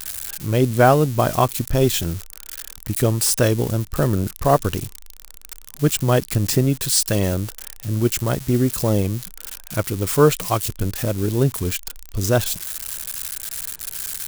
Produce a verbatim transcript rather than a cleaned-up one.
made valid by occupation, become stable and permanent property, which might continue to stand and which might be reclaimed after the first occupant had relinquished possession.